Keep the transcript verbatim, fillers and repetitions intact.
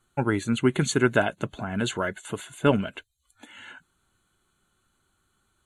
reasons, we consider that the plan is ripe for fulfillment.